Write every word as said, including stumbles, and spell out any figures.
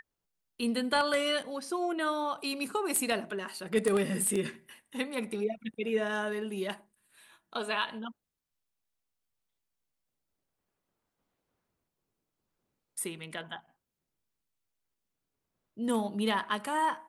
Intentar leer es uno, y mi hobby es ir a la playa, ¿qué te voy a decir? Es mi actividad preferida del día. O sea, no. Sí, me encanta. No, mira, acá